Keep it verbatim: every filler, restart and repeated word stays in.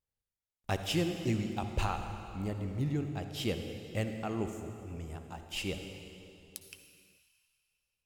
Achiel ewi apar nyadi milion achiel en alufu mia achiel.